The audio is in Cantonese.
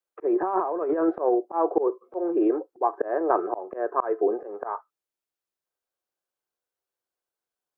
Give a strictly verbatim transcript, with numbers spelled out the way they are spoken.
其他考慮因素包括風險或者銀行嘅貸款政策。